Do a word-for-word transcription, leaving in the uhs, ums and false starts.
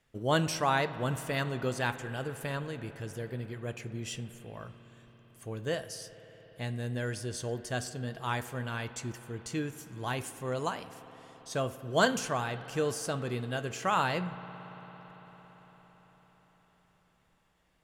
One tribe, one family goes after another family because they're going to get retribution for, for this. And then there's this Old Testament eye for an eye, tooth for a tooth, life for a life. So if one tribe kills somebody in another tribe,